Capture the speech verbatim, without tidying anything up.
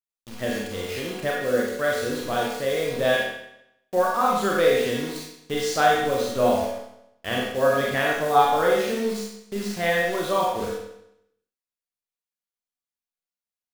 hesitation, Kepler expresses by saying that for observations his sight was dull, and for mechanical operations his hand was awkward.